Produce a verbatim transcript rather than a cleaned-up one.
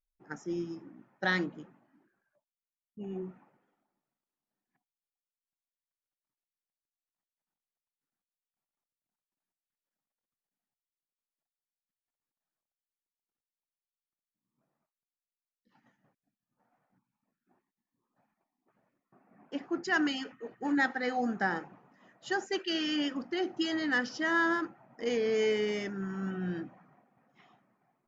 así, tranqui. Mm. Escúchame una pregunta. Yo sé que ustedes tienen allá, eh,